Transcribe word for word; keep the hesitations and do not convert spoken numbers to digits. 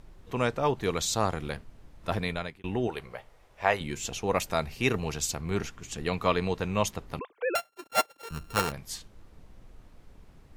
Tuneet autiolle saarelle, tai niin ainakin luulimme, häijyssä, suorastaan hirmuisessa myrskyssä, jonka oli muuten nostattanut Torrance.